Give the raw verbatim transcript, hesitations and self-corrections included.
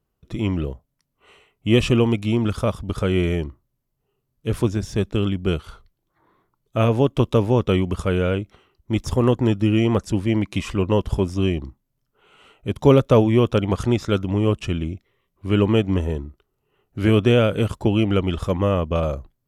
מתאים לו. יש שלא מגיעים לכך בחייהם. איפה זה סתר ליבך? אהבות תותבות היו בחיי, ניצחונות נדירים עצובים מכישלונות חוזרים. את כל הטעויות אני מכניס לדמויות שלי ולומד מהן, ויודע איך קוראים למלחמה הבאה.